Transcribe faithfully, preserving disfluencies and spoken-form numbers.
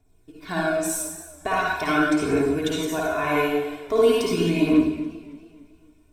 comes back down to, which is what I believe to be